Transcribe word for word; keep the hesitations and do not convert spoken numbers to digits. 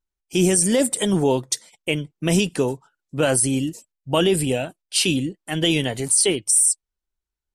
He has lived and worked in Mexico, Brazil, Bolivia, Chile and the United States.